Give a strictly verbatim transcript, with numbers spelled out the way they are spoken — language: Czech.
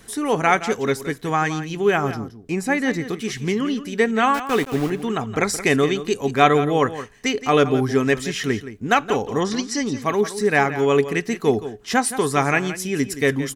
Silo hráče o respektování vývojářů. Insideři totiž minulý týden nalákali komunitu na brzké novinky o God of War, ty ale bohužel nepřišly. Na to rozlícení fanoušci reagovali kritikou, často za hranicí lidské důstojnosti.